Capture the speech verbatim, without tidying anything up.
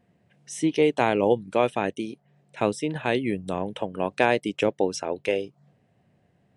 司機大佬唔該快啲，頭先喺元朗同樂街跌左部手機